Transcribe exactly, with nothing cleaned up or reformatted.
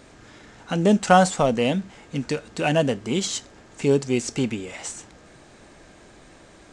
and then transfer them into to another dish filled with P B S.